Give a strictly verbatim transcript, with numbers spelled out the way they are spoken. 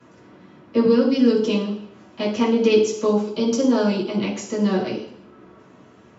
It will be looking at candidates both internally and externally.